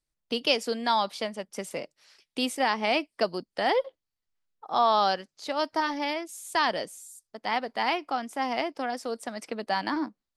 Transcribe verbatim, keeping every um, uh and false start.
ठीक है, सुनना ऑप्शंस अच्छे से। तीसरा है कबूतर, और चौथा है सारस। बताए बताए कौन सा है, थोड़ा सोच समझ के बताना।